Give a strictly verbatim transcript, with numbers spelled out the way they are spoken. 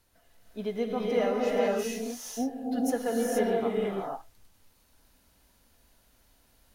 Il est déporté à Auschwitz où toute sa famille périra.